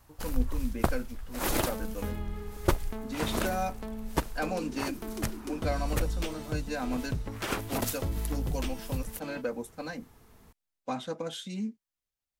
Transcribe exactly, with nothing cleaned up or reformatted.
নতুন বেকার যুক্ত হচ্ছে তাদের দলে। জিনিসটা এমন যে মূল কারণ আমার কাছে মনে হয় যে আমাদের পর্যাপ্ত কর্মসংস্থানের ব্যবস্থা নাই, পাশাপাশি